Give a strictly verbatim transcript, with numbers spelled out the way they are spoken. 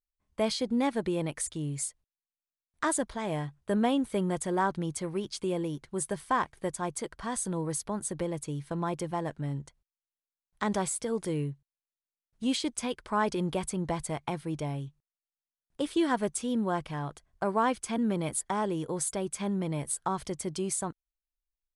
There should never be an excuse. As a player, the main thing that allowed me to reach the elite was the fact that I took personal responsibility for my development. And I still do. You should take pride in getting better every day. If you have a team workout, arrive ten minutes early or stay ten minutes after to do something.